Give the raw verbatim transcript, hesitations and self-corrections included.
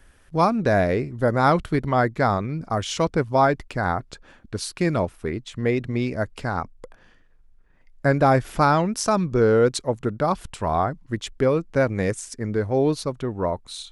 One day, when out with my gun, I shot a white cat, the skin of which made me a cap. And I found some birds of the dove tribe which built their nests in the holes of the rocks.